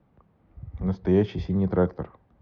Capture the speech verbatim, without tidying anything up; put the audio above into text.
настоящий синий трактор